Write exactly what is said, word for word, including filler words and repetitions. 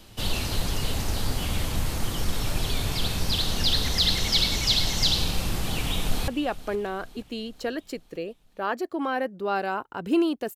आदि अप्पण्ण इति चलच्चित्रे राजकुमारद्वारा अभिनीतस्य